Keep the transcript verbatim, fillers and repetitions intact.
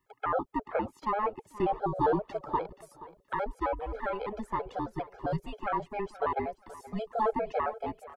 Out the price tag, say hello to Quince. I'm serving high-end essentials like cozy cashmere sweaters, sleek leather jackets,